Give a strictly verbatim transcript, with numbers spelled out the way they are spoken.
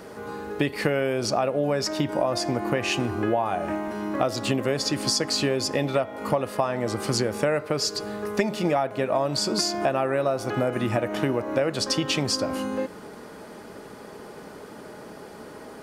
because I'd always keep asking the question, why? I was at university for six years, ended up qualifying as a physiotherapist, thinking I'd get answers, and I realized that nobody had a clue what, they were just teaching stuff.